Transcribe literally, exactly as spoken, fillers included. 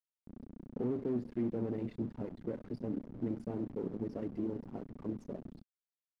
All of those three domination types represent an example of his ideal type concept.